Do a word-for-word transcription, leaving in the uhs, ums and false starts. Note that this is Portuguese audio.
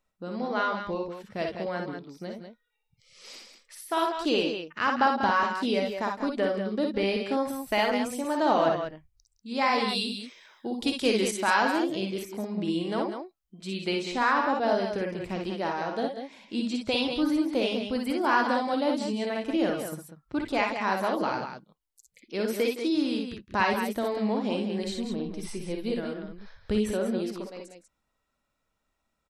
Vamos lá um pouco ficar com adultos, né? Só que a babá que ia ficar cuidando do bebê cancela em cima da hora. E aí, o que que eles fazem? Eles combinam de deixar a babá eletrônica ligada e de tempos em tempos ir lá dar uma olhadinha na criança, porque é a casa ao lado. Eu sei que pais estão morrendo neste momento e se revirando, pensando nisso.